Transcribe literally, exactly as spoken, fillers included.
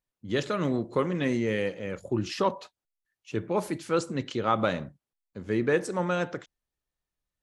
יש לנו כל מיני חולשות שפרופיט פירסט מכירה בהן, והיא בעצם אומרת,